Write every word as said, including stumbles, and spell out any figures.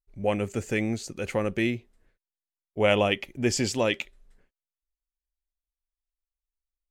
one of the things that they're trying to be. Where, like, this is, like...